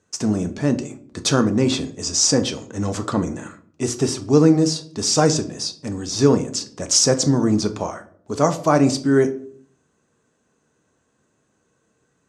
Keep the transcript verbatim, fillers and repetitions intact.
constantly impending, determination is essential in overcoming them. It's this willingness, decisiveness, and resilience that sets Marines apart. With our fighting spirit,